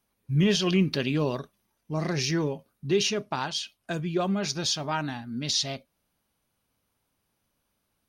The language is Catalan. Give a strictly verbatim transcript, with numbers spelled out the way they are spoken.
Més a l'interior, la regió deixa pas a biomes de sabana més sec.